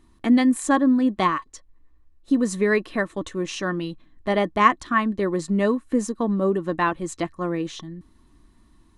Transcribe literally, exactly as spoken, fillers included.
And then suddenly that. He was very careful to assure me that at that time there was no physical motive about his declaration.